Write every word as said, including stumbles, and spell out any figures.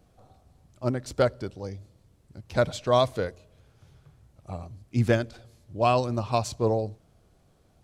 unexpectedly, a catastrophic um, event while in the hospital.